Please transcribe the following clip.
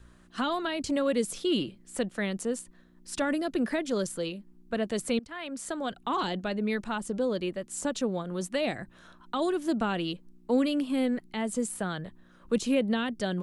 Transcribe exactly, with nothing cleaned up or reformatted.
"How am I to know it is he?" said Francis, starting up incredulously, but at the same time somewhat awed by the mere possibility that such a one was there, out of the body, owning him as his son, which he had not done